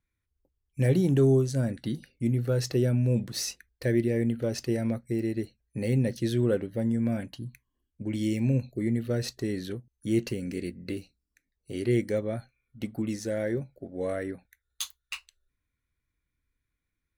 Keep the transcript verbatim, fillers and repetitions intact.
Nali ndowooza nti yunivasite ya Mubs ttabi lya yunivasite ya Makerere naye nakizuula luvannyuma nti buli emu ku yunivasite ezo yeetengeredde era egaba diguli zaayo ku bwayo.